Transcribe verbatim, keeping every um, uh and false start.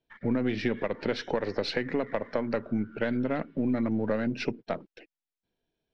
Una visió per tres quarts de segle per tal de comprendre un enamorament sobtat.